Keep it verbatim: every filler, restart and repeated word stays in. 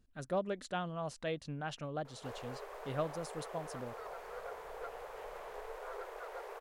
As God looks down on our state and national legislatures, he holds us responsible.